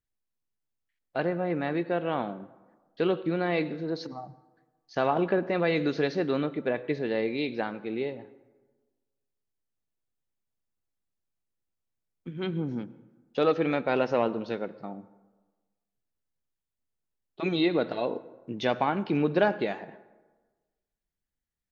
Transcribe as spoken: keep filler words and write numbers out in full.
अरे भाई मैं भी कर रहा हूँ। चलो क्यों ना एक दूसरे से सवाल सवाल करते हैं भाई, एक दूसरे से दोनों की प्रैक्टिस हो जाएगी एग्जाम के लिए। हम्म हम्म हम्म। चलो फिर मैं पहला सवाल तुमसे करता हूँ। तुम ये बताओ, जापान की मुद्रा क्या है?